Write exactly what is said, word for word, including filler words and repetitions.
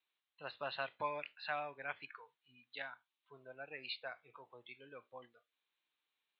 Tras pasar por Sábado Gráfico y Ya, fundó la revista El Cocodrilo Leopoldo.